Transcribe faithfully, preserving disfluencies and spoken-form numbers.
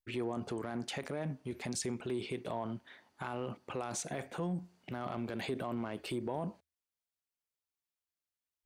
If you want to run checkrat, you can simply hit on Alt plus F two. Now I'm gonna hit on my keyboard.